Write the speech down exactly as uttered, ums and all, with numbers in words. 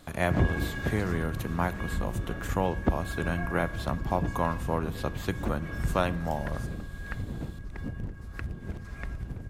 Apple is superior to Microsoft, the troll paused and grabbed some popcorn for the subsequent Flame More.